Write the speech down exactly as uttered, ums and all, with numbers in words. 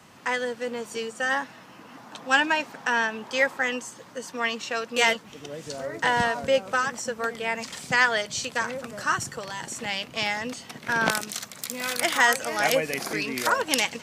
I live in Azusa. One of my um, dear friends this morning showed me a big box of organic salad she got from Costco last night, and um, it has a live green frog in it.